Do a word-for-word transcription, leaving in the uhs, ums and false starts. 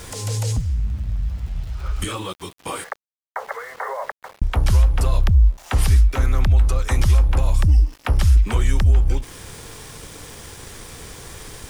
Yalla goodbye. Drop top. Fick deine Mutter in Gladbach. Neue Uhr,